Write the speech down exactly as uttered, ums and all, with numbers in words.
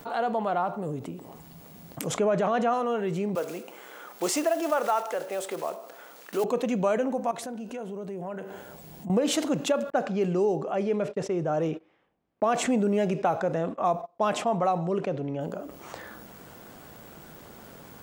अरब अमारात में हुई थी। उसके बाद जहाँ जहाँ उन्होंने रिजीम बदली वो इसी तरह की वारदात करते हैं। उसके बाद लोग कहते हैं जी बाइडन को पाकिस्तान की क्या ज़रूरत है वहाँ मीशत को। जब तक ये लोग आई एम एफ जैसे इदारे पाँचवीं दुनिया की ताकत हैं, आप पाँचवा बड़ा मुल्क है दुनिया का,